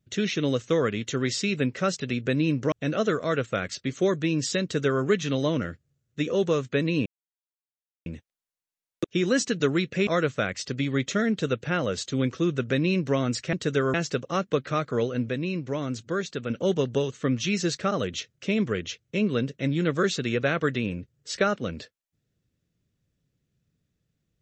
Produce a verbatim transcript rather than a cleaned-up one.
constitutional authority to receive in custody Benin bronze and other artifacts before being sent to their original owner, the Oba of Benin. He listed the repaid artifacts to be returned to the palace to include the Benin bronze cat to their cast of Akba cockerel and Benin bronze burst of an Oba, both from Jesus College, Cambridge, England and University of Aberdeen, Scotland.